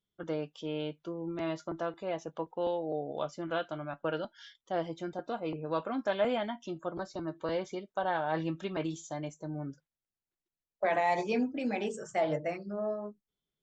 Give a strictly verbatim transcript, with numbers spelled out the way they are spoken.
de que tú me habías contado que hace poco o hace un rato, no me acuerdo, te habías hecho un tatuaje y dije, voy a preguntarle a Diana qué información me puede decir para alguien primeriza en este mundo. Para alguien primerizo, o sea, yo tengo